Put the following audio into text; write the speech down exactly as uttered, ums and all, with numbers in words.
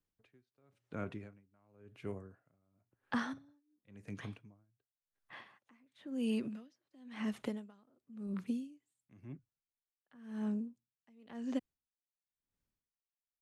Uh, do you have any knowledge or uh, Um, anything come to mind? Actually, most of them have been about movies. Mhm. Um, I mean, other